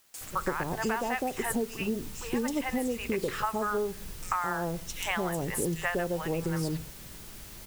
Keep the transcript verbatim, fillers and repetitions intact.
forgotten about that because we, we, we have a tendency to cover our talents instead of letting them